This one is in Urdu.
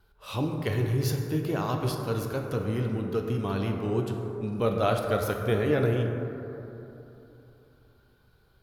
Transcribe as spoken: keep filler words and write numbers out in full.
ہم کہہ نہیں سکتے کہ آپ اس قرض کا طویل مدتی مالی بوجھ برداشت کر سکتے ہیں یا نہیں۔